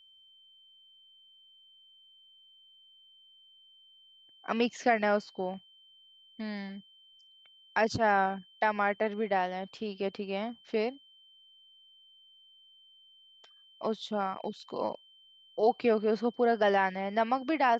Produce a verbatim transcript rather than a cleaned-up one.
अब मिक्स करना है उसको। हम्म। अच्छा, टमाटर भी डालना है, ठीक है ठीक है, फिर? अच्छा उसको। ओके ओके, उसको पूरा गलाना है, नमक भी डाल